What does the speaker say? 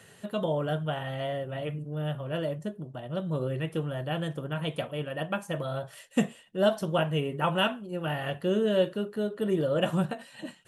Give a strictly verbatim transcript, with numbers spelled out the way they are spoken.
có bồ lận. và và em ờ, hồi đó là em thích một bạn lớp mười, nói chung là đó nên tụi nó hay chọc em là đánh bắt xa bờ. Lớp xung quanh thì đông lắm nhưng mà cứ cứ cứ cứ đi lựa đâu á.